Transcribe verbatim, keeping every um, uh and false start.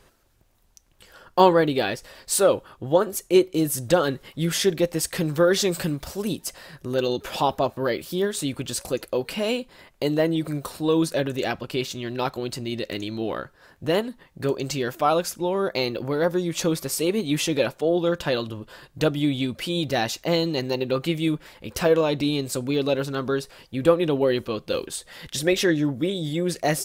Alrighty guys, so once it is done, you should get this conversion complete little pop-up right here, so you could just click OK, and then you can close out of the application. You're not going to need it anymore. Then, go into your File Explorer, and wherever you chose to save it, you should get a folder titled W U P N, and then it'll give you a title I D and some weird letters and numbers. You don't need to worry about those. Just make sure you reuse S